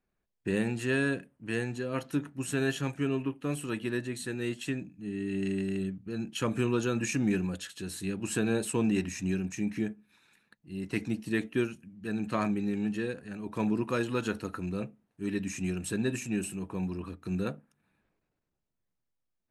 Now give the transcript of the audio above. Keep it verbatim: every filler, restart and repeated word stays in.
Bence bence artık bu sene şampiyon olduktan sonra gelecek sene için e, ben şampiyon olacağını düşünmüyorum açıkçası. Ya bu sene son diye düşünüyorum. Çünkü e, teknik direktör benim tahminimce yani Okan Buruk ayrılacak takımdan. Öyle düşünüyorum. Sen ne düşünüyorsun Okan Buruk hakkında?